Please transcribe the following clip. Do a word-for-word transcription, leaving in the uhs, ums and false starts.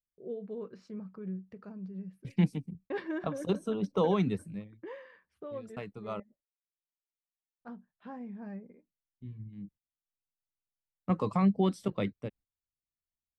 応募しまくるって感じです。あ、それする人多いんですね。いうそうですサイトがある。ね。あ、はいはい。うんうん。なんか観光地とか行ったり